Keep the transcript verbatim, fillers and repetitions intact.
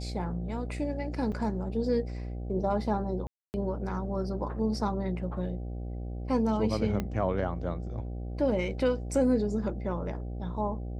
想要去那边看看嘛，就是你知道像那种新闻啊，或者是网络上面就会看到一些说那边很漂亮这样子哦。对，就真的就是很漂亮。然后